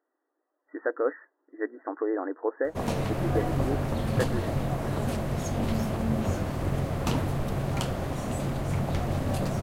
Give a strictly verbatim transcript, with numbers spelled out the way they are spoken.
C'est sacoche, jadis employée dans les procès, était qualifiée sac de justice.